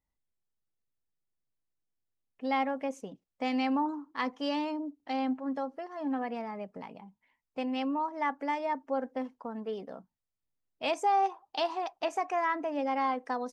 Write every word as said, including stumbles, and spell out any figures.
Claro que sí. Tenemos aquí en, en Punto Fijo hay una variedad de playas. Tenemos la playa Puerto Escondido. Ese es, es- esa queda antes de llegar al Cabo